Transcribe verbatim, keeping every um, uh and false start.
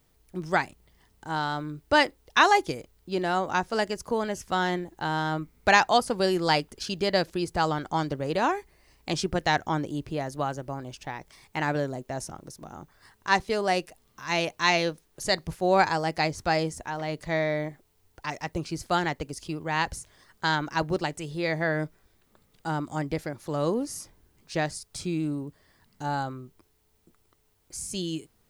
Right. Um, but I like it. You know, I feel like it's cool and it's fun. Um, but I also really liked, she did a freestyle on On the Radar, and she put that on the E P as well as a bonus track. And I really like that song as well. I feel like I, I've said before, I like Ice Spice. I like her. I, I think she's fun. I think it's cute raps. Um, I would like to hear her um, on different flows just to um, see